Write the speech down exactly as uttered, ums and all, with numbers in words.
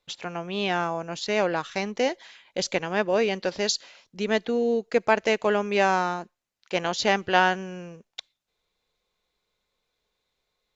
gastronomía o no sé, o la gente, es que no me voy. Entonces, dime tú qué parte de Colombia que no sea en plan